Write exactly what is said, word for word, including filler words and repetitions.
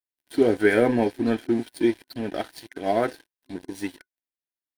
zu erwärmen auf hundertfünfzig bis hundertachtzig Grad, damit es sich